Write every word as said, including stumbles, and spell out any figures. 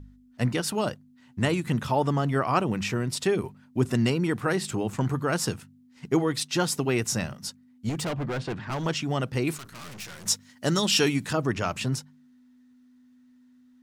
And guess what? Now you can call them on your auto insurance too with the Name Your Price tool from Progressive. It works just the way it sounds. You tell Progressive how much you want to pay for car insurance, and they'll show you coverage options